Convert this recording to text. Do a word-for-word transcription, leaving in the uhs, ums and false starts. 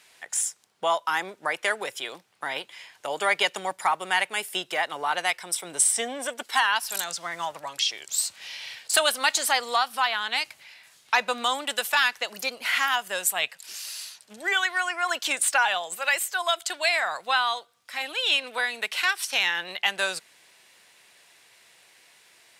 Well, I'm right there with you, right? The older I get, the more problematic my feet get, and a lot of that comes from the sins of the past when I was wearing all the wrong shoes. So as much as I love Vionic, I bemoaned the fact that we didn't have those, like, really, really, really cute styles that I still love to wear. Well, Kylene wearing the caftan and those